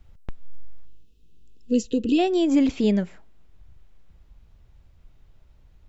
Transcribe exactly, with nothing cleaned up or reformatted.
выступление дельфинов